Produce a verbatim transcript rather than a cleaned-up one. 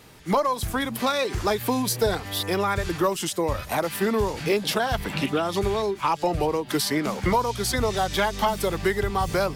Moto's free to play, like food stamps. In line at the grocery store, at a funeral, in traffic. Keep your eyes on the road. Hop on Moto Casino. Moto Casino got jackpots that are bigger than my belly.